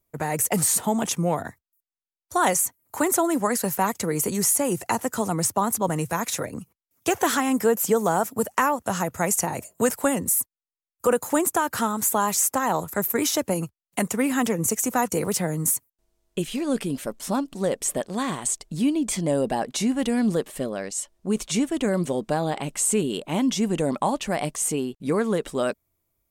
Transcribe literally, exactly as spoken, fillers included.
bags, and so much more. Plus, Quince only works with factories that use safe, ethical, and responsible manufacturing. Get the high-end goods you'll love without the high price tag with Quince. Go to quince.com slash style for free shipping and three sixty-five day returns. If you're looking for plump lips that last, you need to know about Juvederm lip fillers. With Juvederm Volbella X C and Juvederm Ultra X C, your lip look